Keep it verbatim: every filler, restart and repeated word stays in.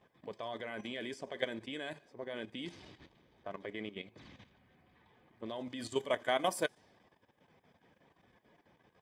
Botar uma granadinha ali só pra garantir, né? Só pra garantir. Tá, não peguei ninguém. Vou dar um bizu pra cá. Nossa,